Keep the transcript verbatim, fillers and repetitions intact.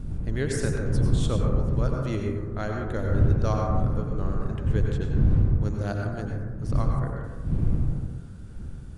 and your sentence will show with what view I regarded the dogma of non-intervention when that amendment was offered.